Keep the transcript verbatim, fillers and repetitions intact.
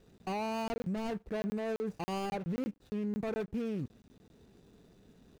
All nut kernels are rich in protein.